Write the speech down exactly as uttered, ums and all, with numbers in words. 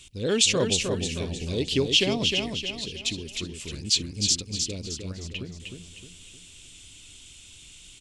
There's trouble, There's trouble for you now, Blake. He'll Blake. challenge you, said two or three friends who instantly gathered around him.